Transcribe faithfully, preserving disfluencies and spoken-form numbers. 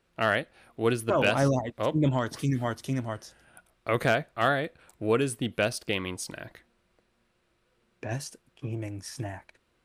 All right. What is the oh, best? I lied. Oh. Kingdom Hearts. Kingdom Hearts. Kingdom Hearts. Okay. All right. What is the best gaming snack? Best gaming snack.